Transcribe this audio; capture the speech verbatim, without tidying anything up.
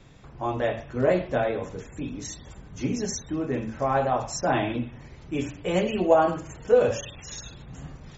On that great day of the feast, Jesus stood and cried out, saying, "If anyone thirsts,